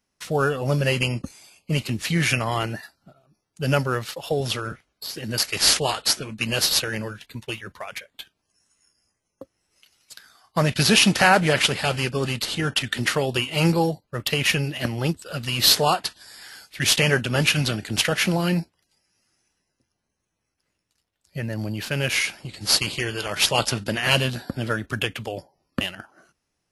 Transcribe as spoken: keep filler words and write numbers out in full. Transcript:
for eliminating any confusion on uh, the number of holes, or in this case slots, that would be necessary in order to complete your project. On the Position tab, you actually have the ability to, here to control the angle, rotation, and length of the slot through standard dimensions and a construction line. And then when you finish, you can see here that our slots have been added in a very predictable manner.